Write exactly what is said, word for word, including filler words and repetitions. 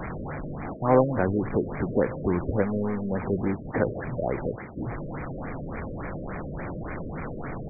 How long does it take to get to Tamil Methodist Church by taxi?